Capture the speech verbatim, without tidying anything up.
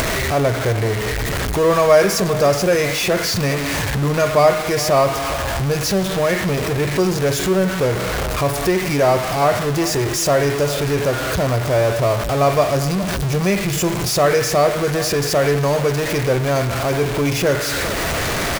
अलग कर ले। कोरोना वायरस से मुतासरा एक शख्स ने लूना पार्क के साथ मिल्सन पॉइंट में रिपल्स रेस्टोरेंट पर हफ्ते की रात आठ बजे से साढ़े दस बजे तक खाना खाया था। अलावा अजीम जुमे की सुबह साढ़े सात बजे से साढ़े नौ बजे के दरमियान अगर कोई शख्स